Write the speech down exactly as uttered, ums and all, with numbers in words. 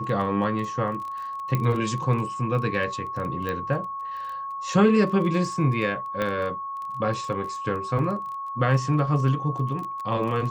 Çünkü Almanya şu an teknoloji konusunda da gerçekten ileride. Şöyle yapabilirsin diye e, başlamak istiyorum sana. Ben şimdi hazırlık okudum. Almanca